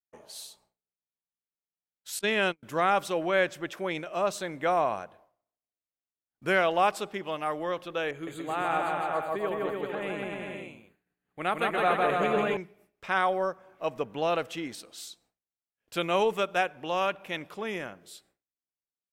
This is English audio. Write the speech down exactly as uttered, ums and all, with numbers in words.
Sin drives a wedge between us and God. There are lots of people in our world today whose lives are filled with pain. When I think about the healing power of the blood of Jesus, to know that that blood can cleanse,